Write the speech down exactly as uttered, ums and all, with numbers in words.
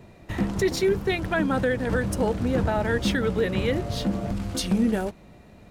Did you think my mother never told me about our true lineage? Do you know